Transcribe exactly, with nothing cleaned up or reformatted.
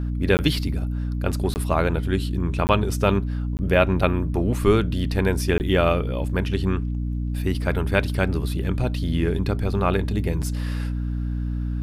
wieder wichtiger? Ganz große Frage natürlich in Klammern ist dann, werden dann Berufe, die tendenziell eher auf menschlichen Fähigkeiten und Fertigkeiten, sowas wie Empathie, interpersonale Intelligenz,